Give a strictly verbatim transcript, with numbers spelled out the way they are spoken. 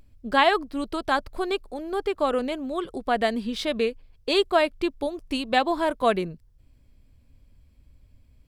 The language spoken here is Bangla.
গায়ক দ্রুত তাৎক্ষণিক উন্নতিকরণের মূল উপাদান হিসেবে এই কয়েকটি পংক্তি ব্যবহার করেন।